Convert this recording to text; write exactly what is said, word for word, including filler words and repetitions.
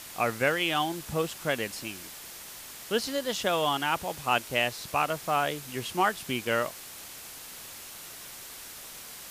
our very own post-credit scene. Listen to the show on Apple Podcasts, Spotify, your smart speaker,